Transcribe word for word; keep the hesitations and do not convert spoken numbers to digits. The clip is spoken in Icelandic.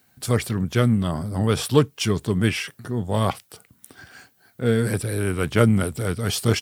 tvärtom Jenna, hon var slutjot och mysk och vat. Det är det Jenna, det är störst